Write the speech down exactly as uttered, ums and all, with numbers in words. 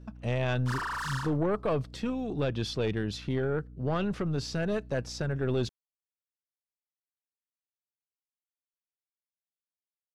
And the work of two legislators here, one from the Senate, that's Senator Liz